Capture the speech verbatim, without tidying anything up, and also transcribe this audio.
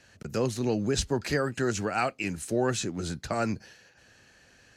But those little whisper characters were out in force. It was a ton.